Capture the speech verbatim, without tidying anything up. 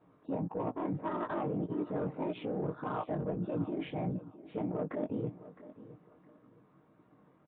建国颁发二零一九三十五号的文件精神，全国各地